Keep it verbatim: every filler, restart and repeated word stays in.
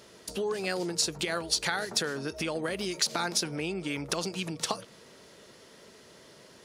exploring elements of Geralt's character that the already expansive main game doesn't even touch.